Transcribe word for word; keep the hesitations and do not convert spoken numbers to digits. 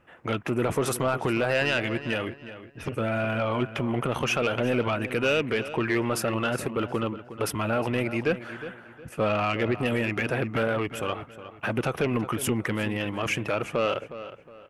جربت اديلها فرصه اسمعها كلها، يعني عجبتني قوي. فقلت ممكن اخش على الاغاني اللي بعد كده. بقيت كل يوم مثلا وانا قاعد في البلكونه بسمع لها اغنيه جديده، فعجبتني قوي يعني، بقيت احبها قوي بصراحه. حبيتها اكتر من ام كلثوم كمان يعني. ما اعرفش انت عارفه